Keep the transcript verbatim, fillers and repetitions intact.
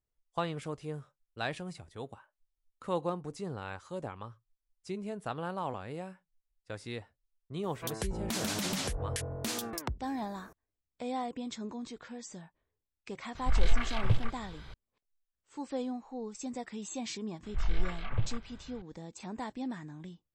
欢迎收听来生小酒馆。客官不进来喝点吗？今天咱们来唠唠 A I。 小西，你有什么新鲜事来分享吗？当然了， A I 编程工具 Cursor 给开发者送上了一份大礼。付费用户现在可以限时免费体验 G P T 五 的强大编码能力。